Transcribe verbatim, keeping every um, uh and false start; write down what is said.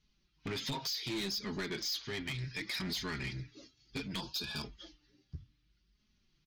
When a fox hears a rabbit screaming, it comes running, but not to help.